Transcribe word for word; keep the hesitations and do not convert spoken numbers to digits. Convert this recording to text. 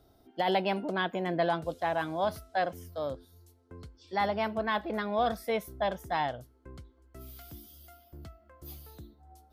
Lalagyan po natin ng dalawang kutsarang Worcester sauce. Lalagyan po natin ng Worcestershire.